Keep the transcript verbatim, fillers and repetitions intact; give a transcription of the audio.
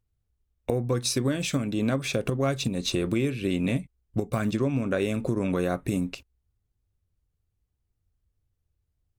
Obubokisi bw'enshondo ina bushatu obwa kinekye bwiriraine bupangirwe omunda y'enkurungo ya pink.